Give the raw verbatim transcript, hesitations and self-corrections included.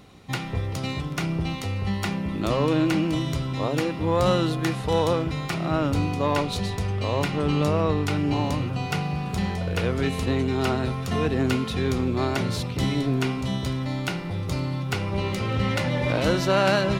Knowing what it was before I lost all her love and more, everything I put into my scheme. As I